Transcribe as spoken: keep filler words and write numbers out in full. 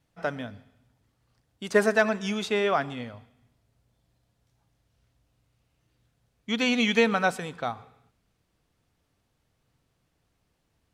다면 이 제사장은 이웃이에요, 아니에요? 유대인이 유대인 만났으니까